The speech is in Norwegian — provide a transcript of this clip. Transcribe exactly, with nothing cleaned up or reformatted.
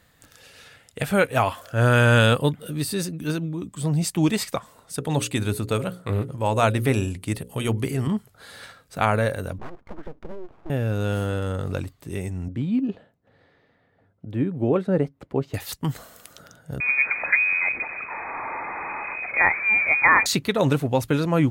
Jeg føler, ja. Eh, og hvis vi, sånn historisk da, ser på norske idrettsutøvere, mm. hva det er de velger å jobbe innen, så er det, det er, det er litt innen bil. Du går så rett på kjeften. Sikkert andre fotballspillere som har gjort